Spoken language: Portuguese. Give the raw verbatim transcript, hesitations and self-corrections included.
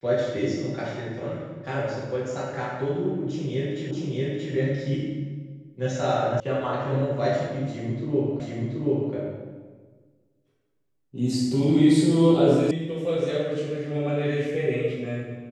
Pode ter, se for um caixa eletrônico. Cara, você pode sacar todo o dinheiro que tiver, dinheiro que tiver aqui nessa, nessa que a máquina não vai te impedir. Muito louco, cara. Muito louco, cara. Isso, tudo isso às vezes tentam fazer a rotina de uma maneira diferente, né?